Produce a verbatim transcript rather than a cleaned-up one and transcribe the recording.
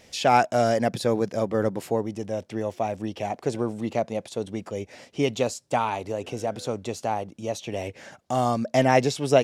shot uh, an episode with Alberto before we did the three oh five recap, because we're recapping the episodes weekly. He had just died. Like, his episode just died yesterday. Um, and I just was like,